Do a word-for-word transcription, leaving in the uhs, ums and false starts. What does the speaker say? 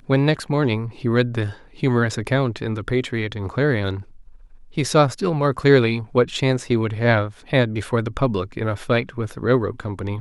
When next morning he read the humorous account in the Patriot and Clarion, he saw still more clearly what chance he would have had before the public in a fight with the railroad company.